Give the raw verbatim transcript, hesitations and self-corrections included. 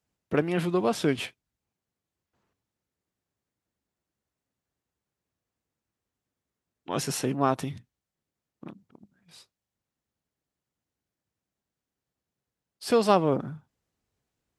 Para mim ajudou bastante. Nossa, essa aí mata, hein? Você usava.